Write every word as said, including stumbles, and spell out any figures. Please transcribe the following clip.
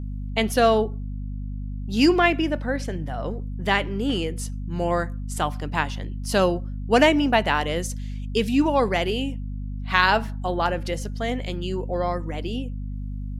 And so you might be the person, though, that needs more self-compassion. So what I mean by that is, if you already have a lot of discipline and you are already